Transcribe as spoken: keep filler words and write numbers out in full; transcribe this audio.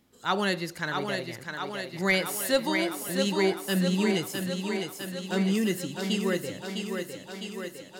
I want to just kind of. I want to just kind of. I want to grant civil legal immunity. Immunity. Keyword there. Keyword there. Keyword there.